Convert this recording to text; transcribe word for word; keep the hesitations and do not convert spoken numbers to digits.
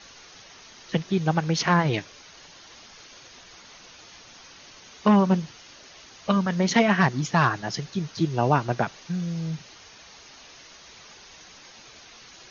ฉันกินแล้วมันไม่ใช่อ่ะเออมันเออมันไม่ใช่อาหารอีสานนะฉันกินกินแล้วอ่ะมันแบบอืม